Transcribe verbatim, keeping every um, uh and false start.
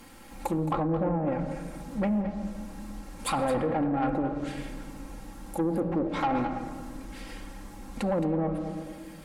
กูลืมเขาไม่ได้อ่ะไม่ผ่านอะไรด้วยกันมากูกูรู้สึกผูกพันทุกวันนี้เรา